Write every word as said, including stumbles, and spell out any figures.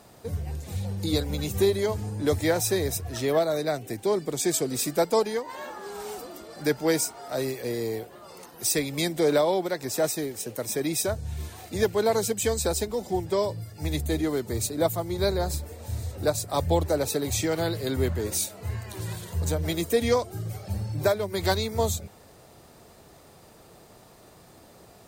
Y el Ministerio lo que hace es llevar adelante todo el proceso licitatorio, después hay eh, seguimiento de la obra que se hace, se terceriza, y después la recepción se hace en conjunto Ministerio B P S, y la familia las, las aporta, las selecciona el B P S. O sea, el Ministerio da los mecanismos